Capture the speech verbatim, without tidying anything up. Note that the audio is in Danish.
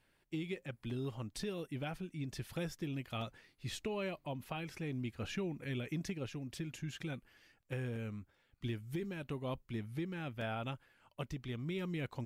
ikke er blevet håndteret, i hvert fald i en tilfredsstillende grad. Historier om fejlslagen migration eller integration til Tyskland øh, bliver ved med at dukke op, bliver ved med at være der, og det bliver mere og mere konkret.